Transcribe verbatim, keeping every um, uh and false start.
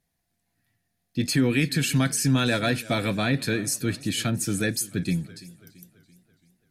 Die theoretisch maximal erreichbare Weite ist durch die Schanze selbst bedingt.